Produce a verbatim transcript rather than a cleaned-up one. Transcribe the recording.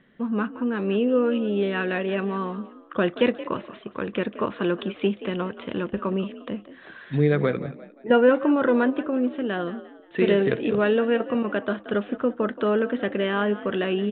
más con amigos y hablaríamos cualquier cosa, sí, cualquier cosa, lo que hiciste anoche, lo que comiste. Muy de acuerdo. Lo veo como romántico en ese lado, sí, pero igual lo veo como catastrófico por todo lo que se ha creado y por la ira